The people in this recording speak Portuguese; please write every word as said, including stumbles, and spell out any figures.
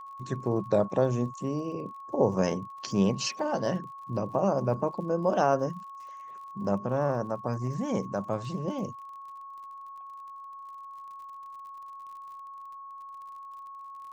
Tipo, dá pra gente, pô, velho, quinhentos k, né? Dá pra, dá pra comemorar, né? Dá pra, dá pra viver, dá pra viver.